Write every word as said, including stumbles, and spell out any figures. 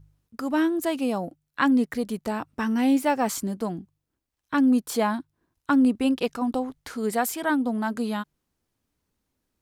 गोबां जायगायाव आंनि क्रेडिटआ बाङाइ जागासिनो दं। आं मिथिया आंनि बेंक एकाउन्टाव थोजासे रां दं ना गैया।